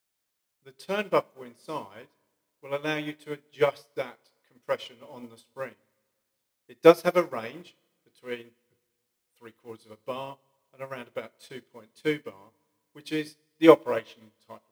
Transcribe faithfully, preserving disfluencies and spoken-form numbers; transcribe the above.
The turnbuckle inside will allow you to adjust that compression on the spring. It does have a range between three quarters of a bar and around about two point two bar, which is the operation type